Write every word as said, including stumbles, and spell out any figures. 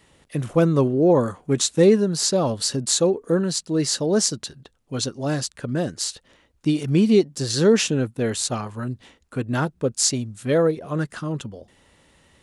And when the war, which they themselves had so earnestly solicited, was at last commenced, the immediate desertion of their sovereign could not but seem very unaccountable.